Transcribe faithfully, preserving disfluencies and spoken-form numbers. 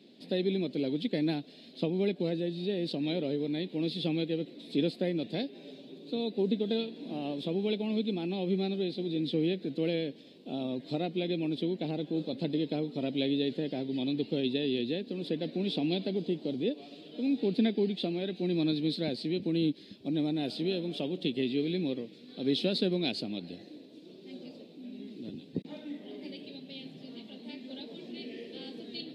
स्थायी बोली मत लगुच कहीं सब बेले कहुए समय रही कौन समय के चिरस्थायी न थाए तो कौटी गोटे सब बेले कौन हुए कि मान अभिमान ये सब जिन हुए केतले खराब लगे मनुष्य को कहार को कथा टे क्या खराब लगी जाए क्या मन दुख हो जाए ये जाए तेणु से पुणी समय ताको ठीक कर दिए और कौटी ना कौटी समय पुणी मनोज मिश्र आसवे पुणी अन्य मैंने आसवे और सब ठीक हो मोर विश्वास और आशा मध्य।